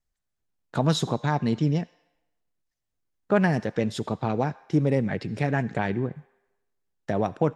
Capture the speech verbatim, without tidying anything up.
คำว่าสุขภาพในที่นี้ก็น่าจะเป็นสุขภาวะที่ไม่ได้หมายถึงแค่ด้านกายด้วยแต่ว่าโพช